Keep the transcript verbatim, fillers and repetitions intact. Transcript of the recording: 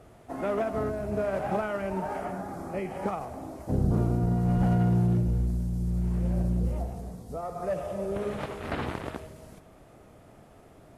The Reverend uh, Clarence H. Cobb. God bless you.